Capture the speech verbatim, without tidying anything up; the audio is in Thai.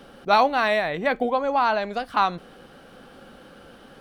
แล้วไงไอ้เหี้ยกูก็ไม่ว่าอะไรมึงสักคำ